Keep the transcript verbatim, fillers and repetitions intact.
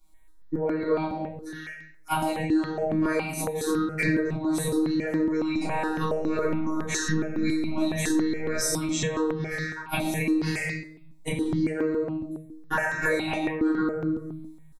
I know my culture and also we never really had a whole lot of much when we went to a wrestling show. I think, you know, I, I never